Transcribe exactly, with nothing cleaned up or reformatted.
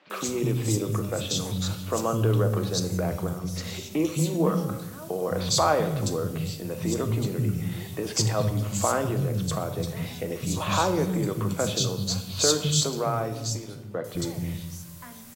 creative theater professionals from underrepresented backgrounds. If you work or aspire to work in the theater community, this can help you find your next project. And if you hire theater professionals, search the Rise Theater Directory